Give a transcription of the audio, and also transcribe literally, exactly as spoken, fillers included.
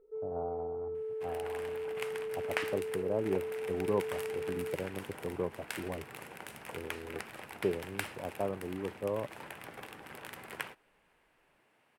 a, a, a Capital Federal y es Europa, es literalmente es Europa, igual. Eh, te venís acá donde vivo yo,